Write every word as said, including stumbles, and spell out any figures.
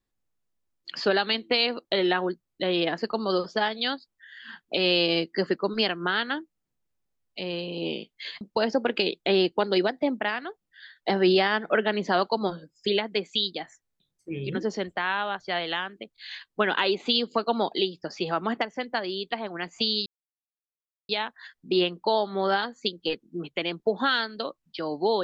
Solamente en la ul- eh, hace como dos años eh, que fui con mi hermana, eh, puesto porque eh, cuando iban temprano habían organizado como filas de sillas y uno Sí. se sentaba hacia adelante. Bueno, ahí sí fue como, listo, sí, vamos a estar sentaditas en una silla bien cómoda, sin que me estén empujando, yo voy.